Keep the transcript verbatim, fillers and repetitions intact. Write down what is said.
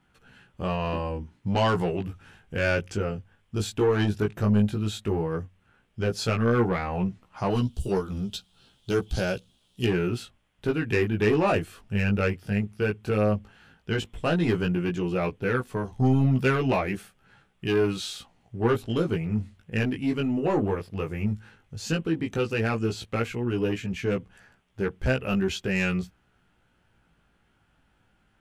uh, marveled at uh, the stories that come into the store that center around how important their pet is to their day-to-day life. And I think that uh, there's plenty of individuals out there for whom their life is worth living, and even more worth living, simply because they have this special relationship. Their pet understands